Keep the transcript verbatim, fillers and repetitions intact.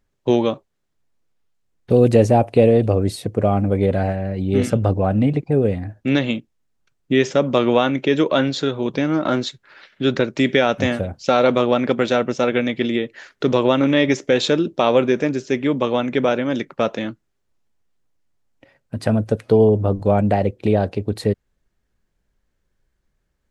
होगा। तो जैसे आप कह रहे हो भविष्य पुराण वगैरह है, ये सब हम्म। भगवान ने ही लिखे हुए हैं? नहीं, ये सब भगवान के जो अंश होते हैं ना, अंश जो धरती पे आते हैं अच्छा। सारा भगवान का प्रचार प्रसार करने के लिए, तो भगवान उन्हें एक स्पेशल पावर देते हैं जिससे कि वो भगवान के बारे में लिख पाते हैं। अच्छा, मतलब तो भगवान डायरेक्टली आके कुछ